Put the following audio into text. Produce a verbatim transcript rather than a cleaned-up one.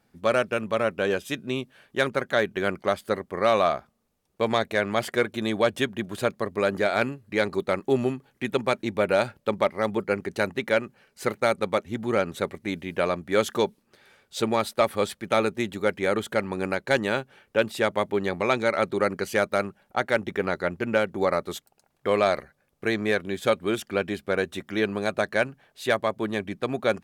barat dan barat daya Sydney yang terkait dengan kluster Berala. Pemakaian masker kini wajib di pusat perbelanjaan, di angkutan umum, di tempat ibadah, tempat rambut dan kecantikan, serta tempat hiburan seperti di dalam bioskop. Semua staf hospitality juga diharuskan mengenakannya dan siapapun yang melanggar aturan kesehatan akan dikenakan denda dua ratus dolar. Premier New South Wales Gladys Berejiklian mengatakan siapapun yang ditemukan